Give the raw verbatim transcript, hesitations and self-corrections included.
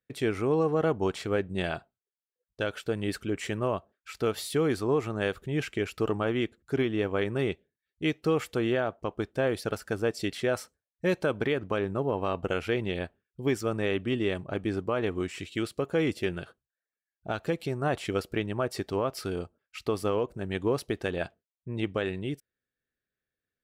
тяжелого рабочего дня. Так что не исключено, что все изложенное в книжке «Штурмовик. Крылья войны» и то, что я попытаюсь рассказать сейчас, это бред больного воображения, вызванный обилием обезболивающих и успокоительных. А как иначе воспринимать ситуацию, что за окнами госпиталя не больница?